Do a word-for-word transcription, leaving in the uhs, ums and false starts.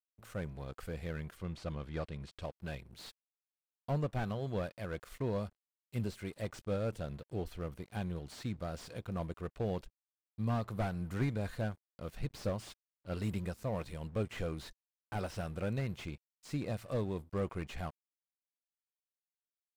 framework for hearing from some of yachting's top names. On the panel were Eric Fleur, industry expert and author of the annual C B A S Economic Report, Mark van Driebecher of Hypsos, a leading authority on boat shows, Alessandra Nenci, C F O of brokerage house